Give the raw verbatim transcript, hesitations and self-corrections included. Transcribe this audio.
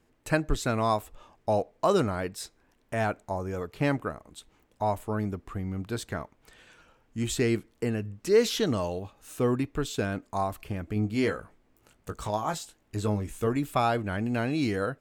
ten percent off all other nights at all the other campgrounds, offering the premium discount. You save an additional thirty percent off camping gear. The cost is only thirty-five ninety-nine a year,